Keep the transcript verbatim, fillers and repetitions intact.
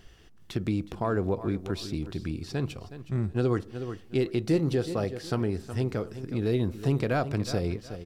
to be part of what we perceive to be essential. Mm. In other words, it, it didn't just like somebody think of, you know, they didn't think it up and say,